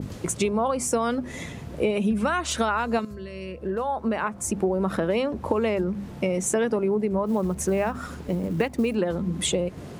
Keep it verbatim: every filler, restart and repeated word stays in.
ג'ים מוריסון היווה השראה גם ללא מעט סיפורים אחרים, כולל סרט הוליוודי מאוד מאוד מצליח, בית מידלר, ש...